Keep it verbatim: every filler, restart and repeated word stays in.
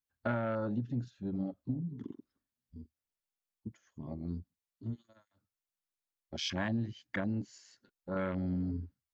Äh, Lieblingsfilme? Hm, gute Frage. Hm, wahrscheinlich ganz, ähm